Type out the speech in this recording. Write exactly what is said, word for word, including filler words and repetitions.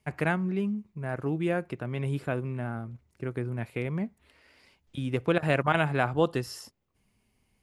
una Cramling, una rubia, que también es hija de una, creo que es de una G M. Y después las hermanas, las Botes.